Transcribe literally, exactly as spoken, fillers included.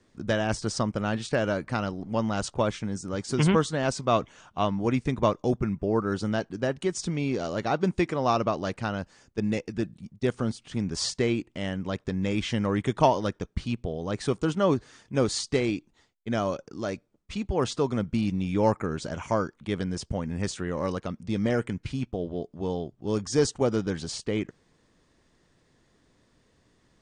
that asked us something. I just had a kind of one last question. Is like, so this mm-hmm. person asked about, um, what do you think about open borders? And that, that gets to me, uh, like, I've been thinking a lot about like kind of the, na the difference between the state and like the nation, or you could call it like the people. Like, so if there's no, no state, you know, like people are still going to be New Yorkers at heart, given this point in history, or like um, the American people will, will, will exist whether there's a state